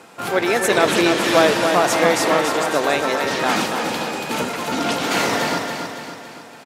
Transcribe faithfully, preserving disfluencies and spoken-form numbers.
For the instant upbeat, but Cross very smart, just delaying it in time.